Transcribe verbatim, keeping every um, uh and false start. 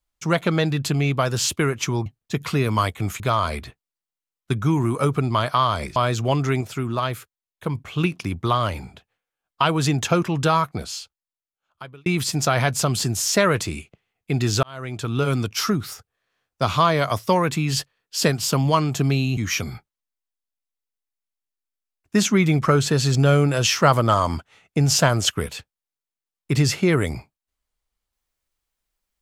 recommended to me by the spiritual to clear my confusion. Guide. The guru opened my eyes, eyes wandering through life, completely blind. I was in total darkness. I believe since I had some sincerity in desiring to learn the truth, the higher authorities sent someone to me. This reading process is known as Shravanam in Sanskrit. It is hearing.